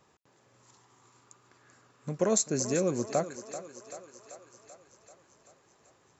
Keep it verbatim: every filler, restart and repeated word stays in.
ну просто сделай вот так